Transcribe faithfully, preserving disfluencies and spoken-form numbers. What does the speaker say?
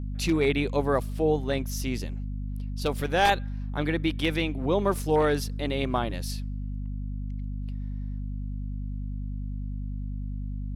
two eighty over a full-length season. So for that, I'm going to be giving Wilmer Flores an A minus.